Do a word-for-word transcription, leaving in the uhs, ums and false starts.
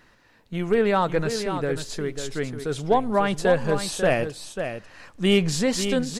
You really are going to really see those two extremes. As one writer has said, the existence